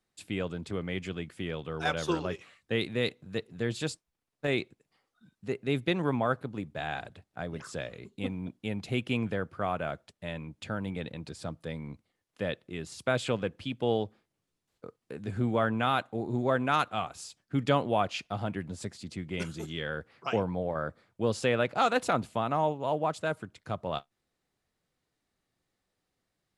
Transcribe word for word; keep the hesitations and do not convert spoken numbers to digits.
field into a major league field or whatever. Absolutely. Like they, they, they, there's just, they, they, they've been remarkably bad, I would say, in, in taking their product and turning it into something that is special, that people who are not, who are not us, who don't watch one hundred sixty-two games a year right. or more, will say like, oh, that sounds fun. I'll, I'll watch that for a couple hours.